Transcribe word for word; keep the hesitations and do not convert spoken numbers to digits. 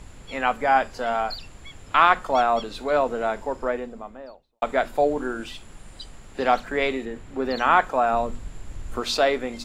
And I've got uh, iCloud as well that I incorporate into my mail. I've got folders that I've created within iCloud for saving